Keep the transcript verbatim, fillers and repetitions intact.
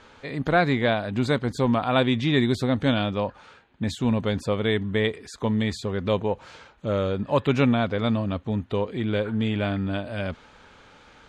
In pratica, Giuseppe, insomma, alla vigilia di questo campionato nessuno penso avrebbe scommesso che dopo eh, otto giornate la nonna appunto il Milan eh,